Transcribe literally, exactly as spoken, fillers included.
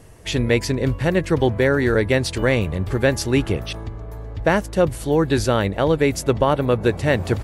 makes an impenetrable barrier against rain and prevents leakage. Bathtub floor design elevates the bottom of the tent to